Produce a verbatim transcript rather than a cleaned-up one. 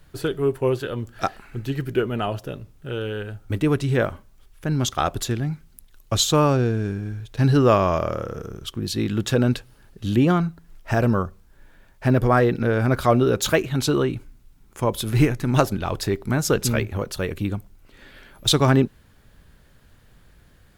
selv gå ud og prøve at se, om, ja. om de kan bedømme en afstand. Øh. Men det var de her fandme skrabe til, ikke? Og så, øh, han hedder, skulle vi sige, Lieutenant Leon Hattemer. Han er på vej ind, øh, han er kravlet ned af et træ, han sidder i, for at observere. Det er meget sådan lavtæk, men han sidder i et træ, mm. højt træ og kigger. Og så går han ind.